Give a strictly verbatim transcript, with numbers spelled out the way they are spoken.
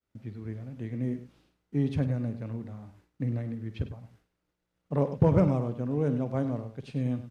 ပြည်သူတွေကလည်းဒီကနေ့အေးချမ်းချမ်းနဲ့ကျွန်တော်တို့ဒါနေနိုင်နေပြီဖြစ်ပါတယ်အဲ့တော့အပေါ်ဘက်မှာတော့ကျွန်တော်တို့ရဲ့မြောက်ပိုင်းမှာတော့ကချင်